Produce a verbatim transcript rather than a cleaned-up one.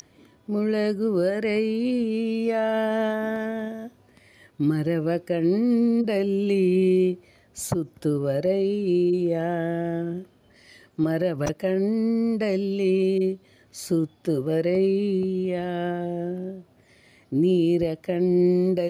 ಮುಳಗುವರಯ್ಯ ಮರವ ಕಂಡಲ್ಲಿ ಸುತ್ತುವರಯ್ಯ ಮರವ ಕಂಡಲ್ಲಿ ಸುತ್ತುವರಯ್ಯ ನೀರ ಕಂಡಲ್ಲಿ